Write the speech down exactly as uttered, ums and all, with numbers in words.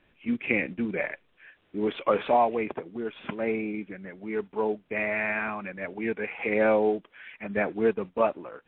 You can't do that. It's, it's always that we're slaves and that we're broke down and that we're the help and that we're the butler.